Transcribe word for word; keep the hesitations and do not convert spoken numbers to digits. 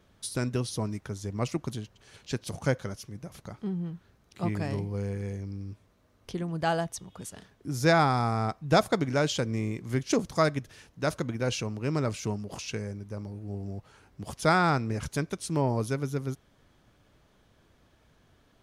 סנדרסוני כזה, משהו כזה שצוחק על עצמי דווקא. אוקיי. כאילו מודע לעצמו כזה. זה ה... דווקא בגלל שאני... ושוב, תוכל להגיד, דווקא בגלל שאומרים עליו שהוא מוכשר, נדע מה, הוא מוחצן, מייחצן את עצמו, זה וזה וזה.